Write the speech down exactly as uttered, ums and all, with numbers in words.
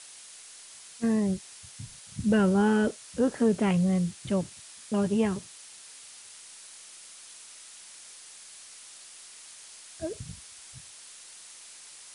ใช่แบบว่าก็คือจ่ายเงินจบรอเที่ยว